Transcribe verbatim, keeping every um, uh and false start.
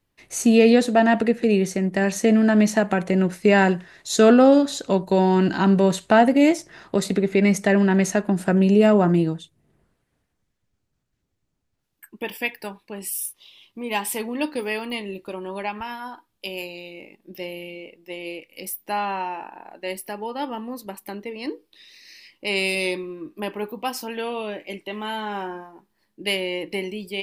Si ellos van a preferir sentarse en una mesa aparte nupcial solos o con ambos padres, o si prefieren estar en una mesa con familia o amigos. Perfecto, pues mira, según lo que veo en el cronograma eh, de, de esta, de esta boda, vamos bastante bien. Eh, Me preocupa solo el tema de- del D J,